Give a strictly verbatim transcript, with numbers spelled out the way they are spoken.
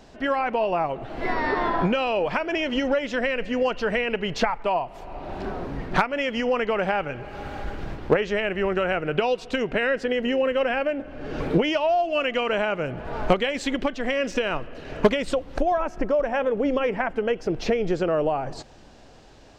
Your eyeball out. Yeah. No. How many of you raise your hand if you want your hand to be chopped off? How many of you want to go to heaven? Raise your hand if you want to go to heaven. Adults too. Parents, any of you want to go to heaven? We all want to go to heaven. Okay, so you can put your hands down. Okay, so for us to go to heaven, we might have to make some changes in our lives.